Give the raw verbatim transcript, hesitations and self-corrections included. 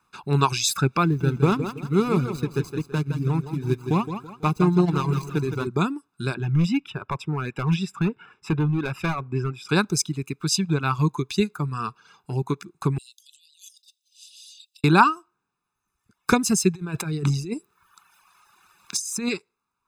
On n'enregistrait pas les albums, si tu veux, c'était le spectacle vivant qui faisait foi. À partir du moment où on a enregistré les albums, la, la musique, à partir du moment où elle a été enregistrée, c'est devenu l'affaire des industriels parce qu'il était possible de la recopier comme un... On recopie, comme... Et là, comme ça s'est dématérialisé, c'est